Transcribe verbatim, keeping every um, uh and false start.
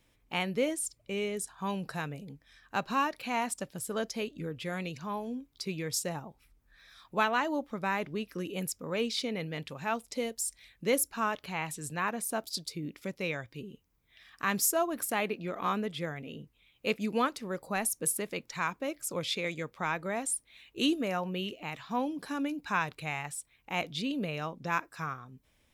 And this is Homecoming, a podcast to facilitate your journey home to yourself. While I will provide weekly inspiration and mental health tips, this podcast is not a substitute for therapy. I'm so excited you're on the journey. If you want to request specific topics or share your progress, email me at homecomingpodcast at gmail dot com.